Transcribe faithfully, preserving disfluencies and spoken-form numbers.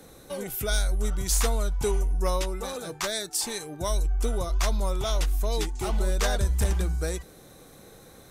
We fly, we be sewing through, rollin'. A bad chick walk through, I almost lost focus, but I didn't take the bait.